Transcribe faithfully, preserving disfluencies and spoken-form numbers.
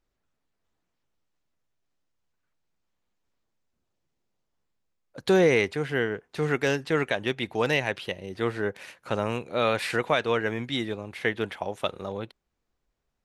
对，就是就是跟就是感觉比国内还便宜，就是可能呃十块多人民币就能吃一顿炒粉了。我